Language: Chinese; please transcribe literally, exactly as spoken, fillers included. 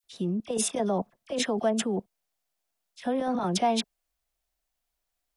频被泄露，备受关注。成人网站